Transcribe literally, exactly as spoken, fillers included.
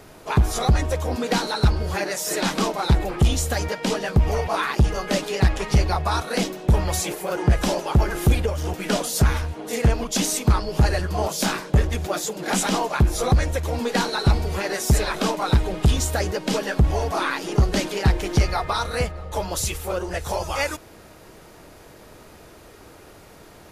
Solamente con mirarla las mujeres se la roba, la conquista y después la emboba. Y donde quiera que llega barre como si fuera una escoba. Olvido rubirosa, tiene muchísima mujer hermosa. El tipo es un Casanova, solamente con mirarla las mujeres se la roba, la conquista y después la emboba. Y donde quiera que llega barre como si fuera una escoba.